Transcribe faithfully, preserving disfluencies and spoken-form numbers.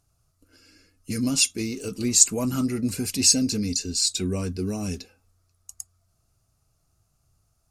You must be at least one hundred fifty centimeters to ride the ride.